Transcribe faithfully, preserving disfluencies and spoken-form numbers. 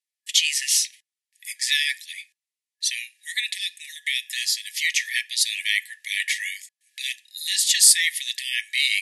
of Jesus. Exactly. So we're going to talk more about this in a future episode of Anchored by Truth, but let's just say for the time being,